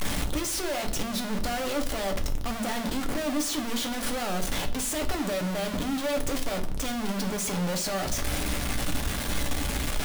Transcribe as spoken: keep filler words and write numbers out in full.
This direct inhibitory effect of the unequal distribution of wealth is seconded by an indirect effect tending to the same result.